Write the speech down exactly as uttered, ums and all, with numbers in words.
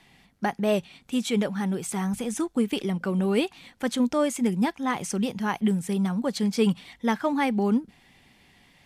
Bạn bè thì Chuyển động Hà Nội sáng sẽ giúp quý vị làm cầu nối. Và chúng tôi xin được nhắc lại số điện thoại đường dây nóng của chương trình là không hai bốn